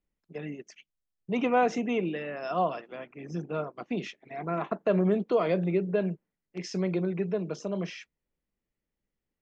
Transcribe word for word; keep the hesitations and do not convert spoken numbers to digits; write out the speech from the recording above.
جليد. نيجي بقى يا سيدي ال- اه يبقى الجديد ده مفيش يعني. انا حتى مومنتو عجبني جدا، اكس مان جميل جدا، بس انا مش